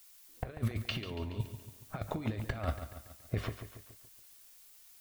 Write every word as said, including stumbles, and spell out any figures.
tre vecchioni a cui l'età è